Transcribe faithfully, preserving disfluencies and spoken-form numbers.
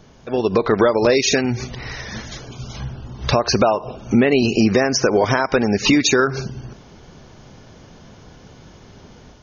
The book of Revelation talks about many events that will happen in the future.